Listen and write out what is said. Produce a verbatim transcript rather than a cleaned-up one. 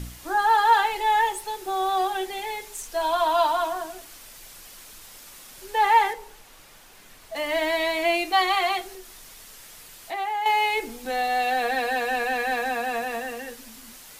bright as the morning star. Amen, amen, amen.